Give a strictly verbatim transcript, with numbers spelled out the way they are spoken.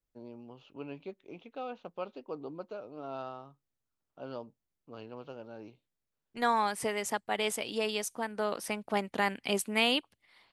Tenemos, bueno, ¿en qué, en qué acaba esa parte? Cuando matan a... Ah, no, no, ahí no matan a nadie. No, se desaparece y ahí es cuando se encuentran Snape,